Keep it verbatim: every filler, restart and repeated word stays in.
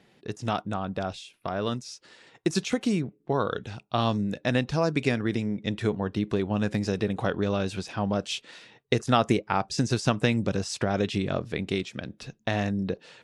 It's not non-dash violence. It's a tricky word. Um, and until I began reading into it more deeply, one of the things I didn't quite realize was how much it's not the absence of something, but a strategy of engagement. And